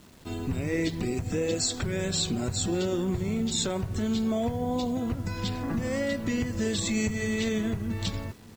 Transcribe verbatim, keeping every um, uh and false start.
Maybe this Christmas will mean something more. Maybe this year